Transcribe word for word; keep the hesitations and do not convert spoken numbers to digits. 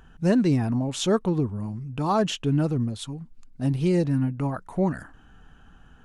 Then the animal circled the room, dodged another missile, and hid in a dark corner.